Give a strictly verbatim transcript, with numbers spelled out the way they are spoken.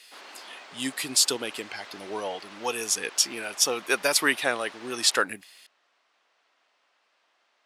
you can still make impact in the world, and what is it? You know, so that's where you kind of like really starting to